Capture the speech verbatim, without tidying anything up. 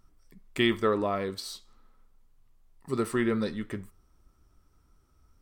gave their lives for the freedom that you could